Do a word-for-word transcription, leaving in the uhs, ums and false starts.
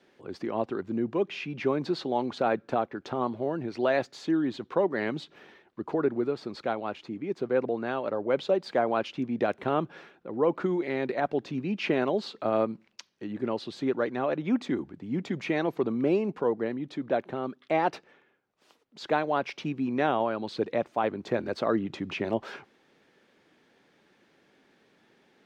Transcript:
As the author of the new book, she joins us alongside Doctor Tom Horn, his last series of programs recorded with us on Skywatch T V. It's available now at our website, skywatch t v dot com, the Roku and Apple T V channels. Um, you can also see it right now at YouTube, the YouTube channel for the main program, youtube dot com, at Skywatch T V Now. I almost said at five and ten. That's our YouTube channel.